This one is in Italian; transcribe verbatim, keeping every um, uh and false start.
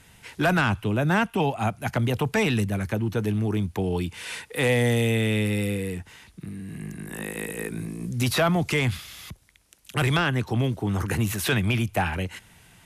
La NATO, la NATO ha, ha cambiato pelle dalla caduta del muro in poi. Eh, eh, diciamo che rimane comunque un'organizzazione militare